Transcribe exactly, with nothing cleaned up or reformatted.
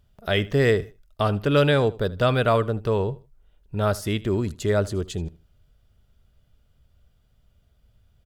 అయితే అంతలోనే ఓ పెద్దామె రావటంతో నా సీటు ఇచ్చెయ్యాల్సి వచ్చింది.